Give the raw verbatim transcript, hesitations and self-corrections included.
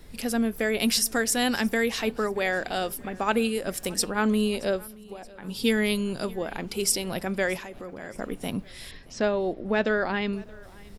Because I'm a very anxious person, I'm very hyper aware of my body, of things around me, of what I'm hearing, of what I'm tasting. Like, I'm very hyper aware of everything. So whether I'm